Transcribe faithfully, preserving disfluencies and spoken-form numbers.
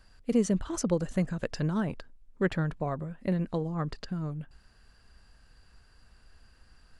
"It is impossible to think of it tonight," returned Barbara in an alarmed tone.